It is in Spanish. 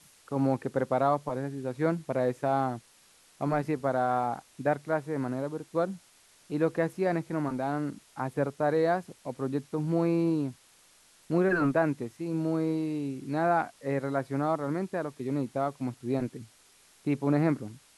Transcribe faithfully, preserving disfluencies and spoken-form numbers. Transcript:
como que preparados para esa situación, para esa, vamos a decir, para dar clases de manera virtual. Y lo que hacían es que nos mandaban a hacer tareas o proyectos muy, muy redundantes, ¿sí? Muy, nada eh, relacionado realmente a lo que yo necesitaba como estudiante. Tipo, un ejemplo.